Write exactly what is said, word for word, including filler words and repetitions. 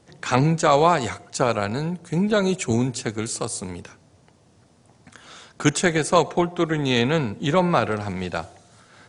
강자와 약자라는 굉장히 좋은 책을 썼습니다. 그 책에서 폴 또르니에는 이런 말을 합니다.